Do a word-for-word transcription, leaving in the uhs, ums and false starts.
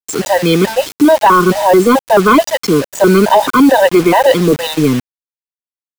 Das Unternehmen nicht nur Warenhäuser verwaltete, sondern auch andere Gewerbeimmobilien.